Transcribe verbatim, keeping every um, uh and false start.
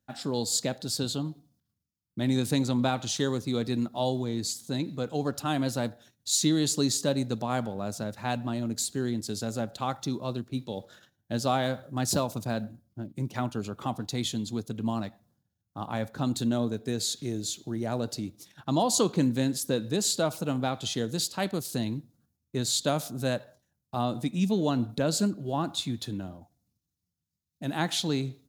natural skepticism. Many of the things I'm about to share with you, I didn't always think, but over time, as I've seriously studied the Bible, as I've had my own experiences, as I've talked to other people, as I myself have had encounters or confrontations with the demonic, uh, I have come to know that this is reality. I'm also convinced that this stuff that I'm about to share, this type of thing, is stuff that uh, the evil one doesn't want you to know. And actually,